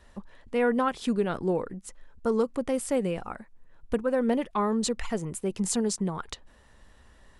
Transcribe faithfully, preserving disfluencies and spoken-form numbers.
They are not Huguenot lords, but look what they say they are. But whether men-at-arms or peasants, they concern us not.